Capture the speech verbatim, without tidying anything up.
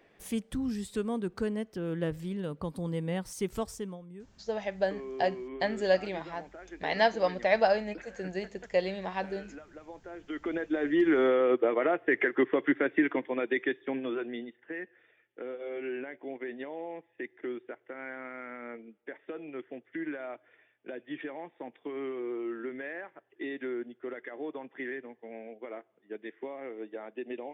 fait tout justement de connaître la ville quand on est maire, c'est forcément mieux. بس بحب انزل اجري مع حد مع انها بتبقى متعبه قوي انك تنزلي تتكلمي مع حد. L'avantage de connaître la ville, euh, bah voilà, c'est quelquefois plus facile quand on a des questions de nos administrés. Euh, l'inconvénient, c'est que certaines personnes ne font plus la la différence entre le maire et le Nicolas Caro dans le privé. Donc on, voilà, il y a des fois, il y a un démélange.